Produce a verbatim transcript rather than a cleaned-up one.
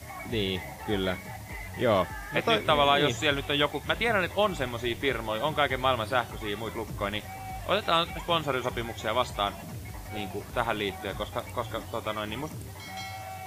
Niin, kyllä. Joo. Et no nyt tavallaan niin. Jos siellä nyt on joku... Mä tiedän, että on semmosia firmoja, on kaiken maailman sähköisiä muita lukkoja, niin otetaan sponsorisopimuksia vastaan niinku tähän liittyen, koska, koska tota noin, niin musta